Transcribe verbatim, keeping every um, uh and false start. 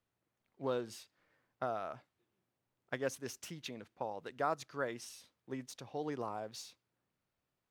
was, uh, I guess, this teaching of Paul, that God's grace leads to holy lives